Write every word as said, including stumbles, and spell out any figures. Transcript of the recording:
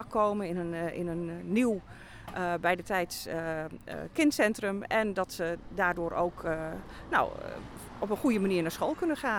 komen in een, uh, in een nieuw uh, bij de tijds uh, uh, kindcentrum. En dat ze daardoor ook uh, nou, uh, op een goede manier naar school kunnen gaan.